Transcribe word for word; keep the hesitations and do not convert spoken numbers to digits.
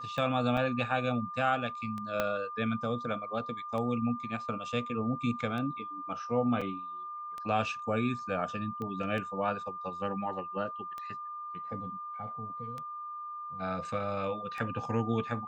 تشتغل مع زمايلك دي حاجة ممتعة، لكن آه، زي ما انت قلت لما الوقت بيطول ممكن يحصل مشاكل، وممكن كمان المشروع ما يطلعش كويس لا- عشان انتوا زمايل في بعض فبتهزروا معظم الوقت وبتحس بتحبوا تضحكوا وكده. آه، ف وتحبوا تخرجوا وتحبوا